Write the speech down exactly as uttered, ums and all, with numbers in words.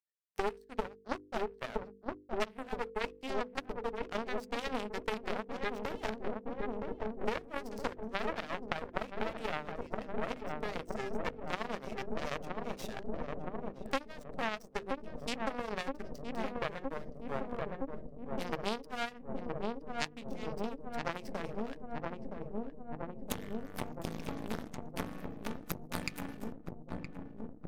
folks who don't look like them or have a great deal of difficulty understanding that they don't understand. Their voices are drowned out by white ideologies and white experiences that dominated their education. Fingers crossed that we can keep the momentum to do better going forward. In the meantime, in the meantime, happy Juneteenth twenty twenty-one.